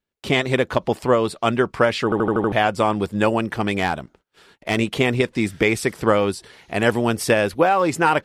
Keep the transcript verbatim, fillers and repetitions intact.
can't hit a couple throws under pressure, pads on with no one coming at him. And he can't hit these basic throws. And everyone says, well, he's not a